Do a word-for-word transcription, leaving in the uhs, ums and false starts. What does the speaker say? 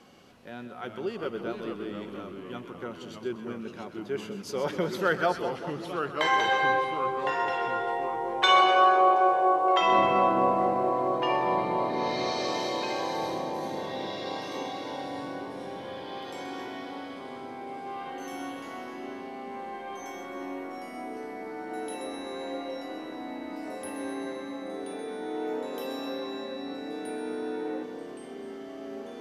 And I believe evidently the um, young percussionists did win the competition, so it was very helpful. It was very helpful. It was very helpful.